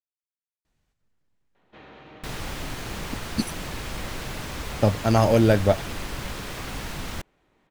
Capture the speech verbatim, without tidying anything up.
طب انا هقول لك بقى.